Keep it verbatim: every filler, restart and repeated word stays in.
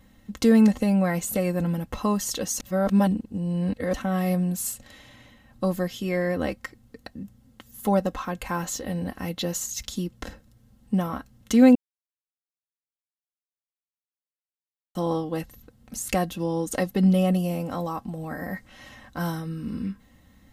doing the thing where I say that I'm going to post a certain times over here, like, for the podcast, and I just keep not doing with schedules. I've been nannying a lot more, um,